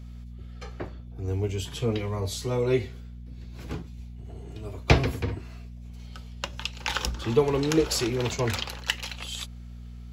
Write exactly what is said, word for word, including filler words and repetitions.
And then we'll just turn it around slowly. Another cuff. So you don't want to mix it, you want to try and